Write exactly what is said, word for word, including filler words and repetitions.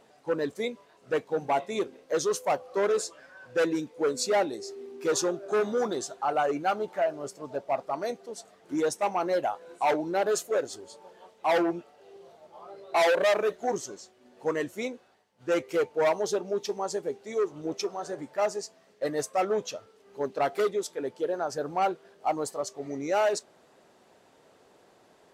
con el fin de combatir esos factores delincuenciales que son comunes a la dinámica de nuestros departamentos y de esta manera aunar esfuerzos, aun, ahorrar recursos con el fin de que podamos ser mucho más efectivos, mucho más eficaces en esta lucha contra aquellos que le quieren hacer mal a nuestras comunidades.